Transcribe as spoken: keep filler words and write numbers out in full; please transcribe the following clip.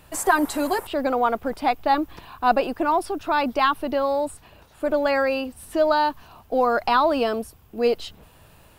On tulips, you're going to want to protect them, uh, but you can also try daffodils, fritillary, scilla, or alliums, which